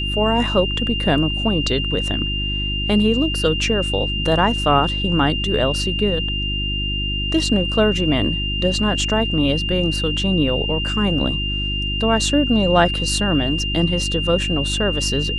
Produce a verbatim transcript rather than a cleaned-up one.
for I hoped to become acquainted with him, and he looked so cheerful that I thought he might do Elsie good. This new clergyman does not strike me as being so genial or kindly, though I certainly like his sermons and his devotional services